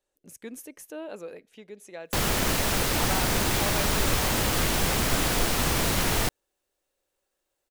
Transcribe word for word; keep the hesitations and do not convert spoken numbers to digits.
das günstigste, also viel günstiger als...